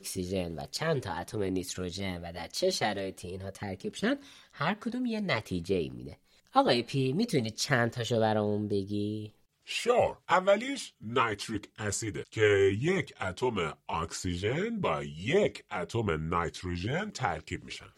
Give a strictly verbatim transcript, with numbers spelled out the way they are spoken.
اکسیژن و چند تا اتم نیتروژن و در چه شرایطی اینها ترکیب شن، هر کدوم یه نتیجه ای میده. آقای پی میتونی چند تاشو برامون بگی؟ شور. اولیش نایتریک اسیده که یک اتم اکسیژن با یک اتم نیتروژن ترکیب میشن.